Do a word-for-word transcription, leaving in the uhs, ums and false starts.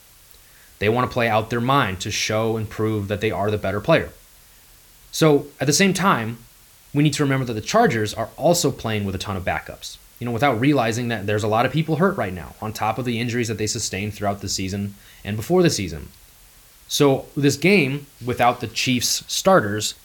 They want to play out their mind to show and prove that they are the better player. So at the same time, we need to remember that the Chargers are also playing with a ton of backups, you know, without realizing that there's a lot of people hurt right now on top of the injuries that they sustained throughout the season and before the season. So this game, without the Chiefs starters,